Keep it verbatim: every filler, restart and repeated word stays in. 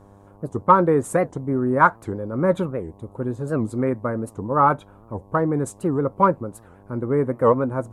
Mister Pandey is said to be reacting in a major way to criticisms made by Mister Murad of prime ministerial appointments and the way the government has